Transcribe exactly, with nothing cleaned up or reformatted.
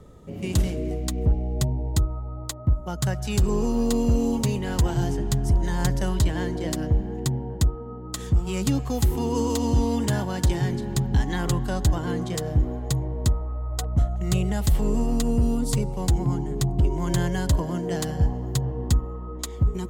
Wakati huu minawaza, sina hata ujanja. Ye yuko funa wajanja, anaruka kwanja. Ninafu sipomona, kimona na konda. Na